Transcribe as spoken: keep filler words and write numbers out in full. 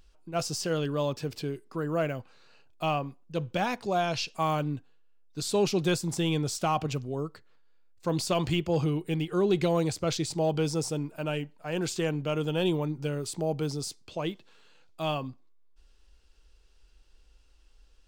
necessarily relative to Gray Rhino. Um, the backlash on the social distancing and the stoppage of work from some people who in the early going, especially small business, and, and I, I understand better than anyone their small business plight. Um,